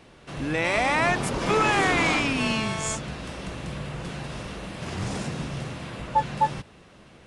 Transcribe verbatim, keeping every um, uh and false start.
Let's blaze!